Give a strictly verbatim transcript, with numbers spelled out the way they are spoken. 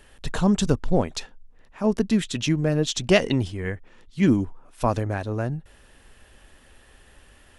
To come to the point, how the deuce did you manage to get in here, you, Father Madeleine?"